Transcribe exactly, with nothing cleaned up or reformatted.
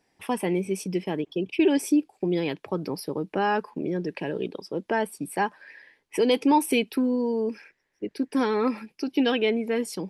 Parfois, ça nécessite de faire des calculs aussi, combien il y a de prot dans ce repas, combien de calories dans ce repas, si ça. C'est- Honnêtement, c'est tout, c'est tout un, toute une organisation.